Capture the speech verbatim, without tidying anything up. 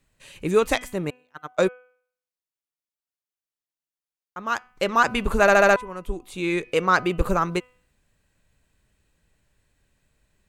If you're texting me and I'm open, I might, it might be because I don't actually want to talk to you. It might be because I'm busy.